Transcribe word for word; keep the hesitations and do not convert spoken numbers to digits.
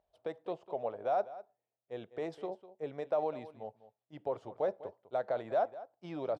aspectos como la edad, el peso, el metabolismo y, por supuesto, la calidad y duración